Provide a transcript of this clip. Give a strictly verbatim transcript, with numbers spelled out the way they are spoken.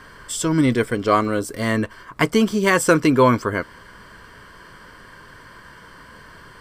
so many different genres, and I think he has something going for him.